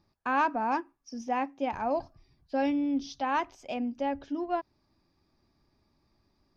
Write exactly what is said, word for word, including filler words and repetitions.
Aber, so sagt er auch, sollen Staatsämter kluger